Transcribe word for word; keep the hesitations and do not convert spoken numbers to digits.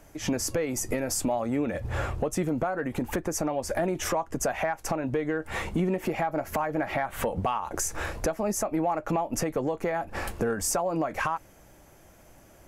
of space in a small unit. What's even better, you can fit this in almost any truck that's a half ton and bigger, even if you have in a five and a half foot box. Definitely something you want to come out and take a look at. They're selling like hot.